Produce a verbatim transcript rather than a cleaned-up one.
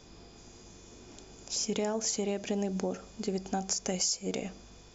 сериал серебряный бор девятнадцатая серия